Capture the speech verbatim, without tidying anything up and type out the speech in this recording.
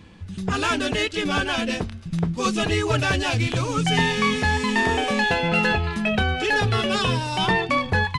Alando neti manade, koso ni wanda nyagi lusi. Tina mama,